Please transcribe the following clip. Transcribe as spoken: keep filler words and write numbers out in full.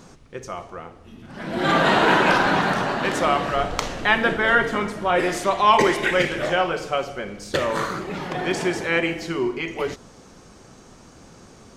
It's opera. It's opera. And the baritone's plight is to always play the jealous husband, so this is Eddie too. It was